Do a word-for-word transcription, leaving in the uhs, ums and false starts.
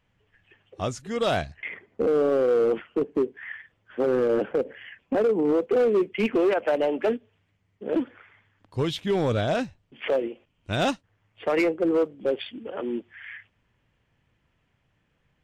हंस क्यों रहा है? अरे वो तो ठीक हो जाता है ना अंकल। खुश क्यों हो रहा है? सॉरी है? सॉरी अंकल, वो बस